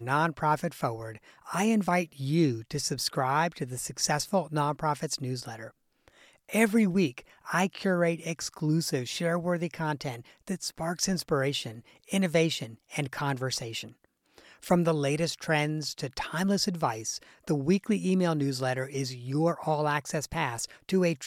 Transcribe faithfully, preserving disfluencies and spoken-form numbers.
Nonprofit Forward, I invite you to subscribe to the Successful Nonprofits newsletter. Every week, I curate exclusive, share-worthy content that sparks inspiration, innovation, and conversation. From the latest trends to timeless advice, the weekly email newsletter is your all-access pass to a